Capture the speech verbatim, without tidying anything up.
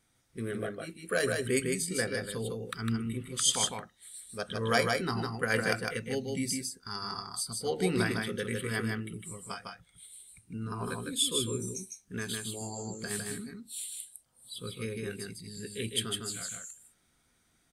Remember, if price break this level, so I'm looking for short. But right, right now, prices are above this uh, supporting line, so that is why I'm looking for buy. Now let me show you in a small time frame. So here you can see this is H one chart.